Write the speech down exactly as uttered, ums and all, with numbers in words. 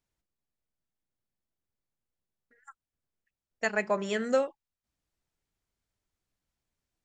Te recomiendo